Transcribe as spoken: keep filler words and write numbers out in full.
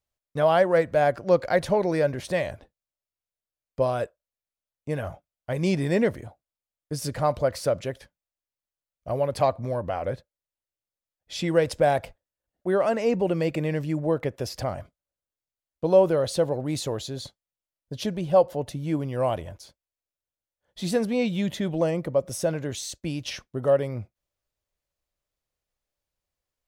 Now I write back, look, I totally understand, but, you know, I need an interview. This is a complex subject. I want to talk more about it. She writes back, we are unable to make an interview work at this time. Below there are several resources that should be helpful to you and your audience. She sends me a YouTube link about the senator's speech regarding